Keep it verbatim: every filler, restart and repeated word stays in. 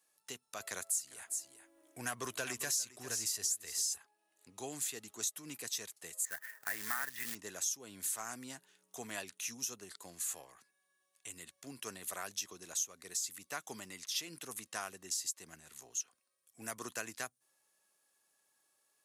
Teppacrazia, una brutalità sicura di se stessa, gonfia di quest'unica certezza, ai margini della sua infamia come al chiuso del comfort, e nel punto nevralgico della sua aggressività come nel centro vitale del sistema nervoso. Una brutalità